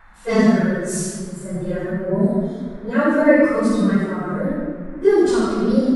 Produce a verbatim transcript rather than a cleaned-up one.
Feathers, said the other mole, now very close to my father. Don't talk to me.